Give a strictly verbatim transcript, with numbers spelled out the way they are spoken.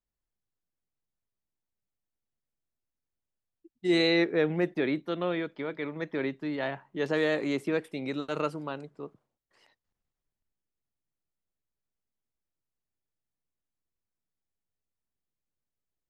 Y eh, un meteorito, ¿no? Yo que iba a caer un meteorito y ya, ya sabía, y se iba a extinguir la raza humana y todo.